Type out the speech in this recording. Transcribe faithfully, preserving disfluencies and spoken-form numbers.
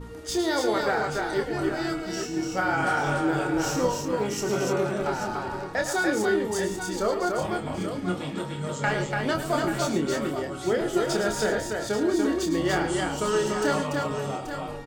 这我的是吧？说说说吧。Essa noite, sobre a na família, o Enzo Tirese, segundo Tinia, sobre